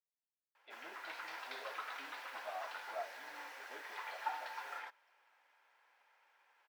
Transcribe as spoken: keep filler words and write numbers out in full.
Im Mündlichen wurde er begrüßt über Brahimi Rückkehrkapitulation.